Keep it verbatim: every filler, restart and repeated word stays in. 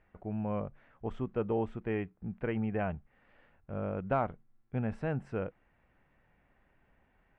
acum o sută, două sute, trei mii de ani. Dar, în esență,